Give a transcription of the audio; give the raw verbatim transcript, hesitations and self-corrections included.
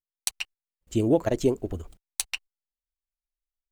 Tieng wo kata chieng' opodho.